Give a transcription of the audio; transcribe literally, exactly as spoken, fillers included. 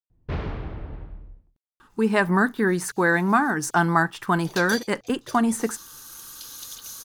We have Mercury squaring Mars on March twenty-third at eight twenty-six.